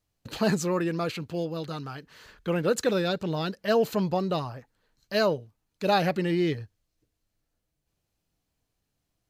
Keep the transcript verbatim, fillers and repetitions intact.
Plans are already in motion, Paul. Well done, mate. Good on you. Let's go to the open line. L from Bondi. L, g'day, Happy New Year.